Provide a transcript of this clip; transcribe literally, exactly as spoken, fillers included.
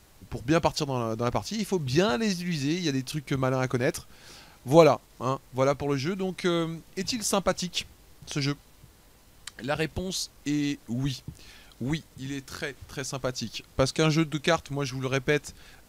pour bien partir dans la, dans la partie. Il faut bien les utiliser, il y a des trucs malins à connaître. Voilà, hein, voilà pour le jeu. Donc, euh, est-il sympathique, ce jeu? La réponse est oui. Oui, il est très très sympathique. Parce qu'un jeu de cartes, moi je vous le répète,